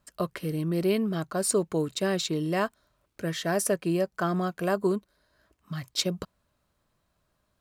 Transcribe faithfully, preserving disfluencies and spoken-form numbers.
अखेरेमेरेन म्हाका सोंपोवचें आशिल्ल्या प्रशासकीय कामाक लागून मातशें